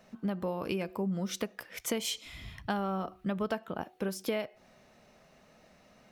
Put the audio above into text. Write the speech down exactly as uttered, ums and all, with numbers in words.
nebo i jako muž, tak chceš, uh, nebo takhle, prostě